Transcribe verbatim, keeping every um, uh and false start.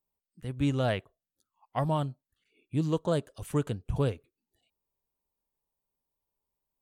they'd be like, Arman, you look like a freaking twig.